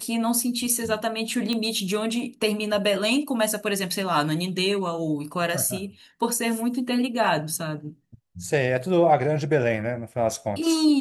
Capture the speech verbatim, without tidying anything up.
que não sentisse exatamente o limite de onde termina Belém, começa, por exemplo, sei lá, Ananindeua ou Icoraci, por ser muito interligado, sabe? Sei, é tudo a Grande Belém, né? No final das contas.